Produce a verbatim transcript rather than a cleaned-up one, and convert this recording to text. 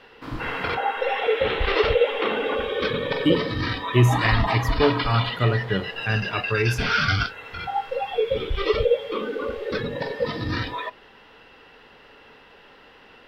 He is an expert art collector and appraiser.